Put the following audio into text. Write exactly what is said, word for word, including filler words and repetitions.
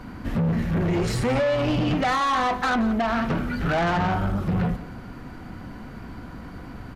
They say that I'm not proud,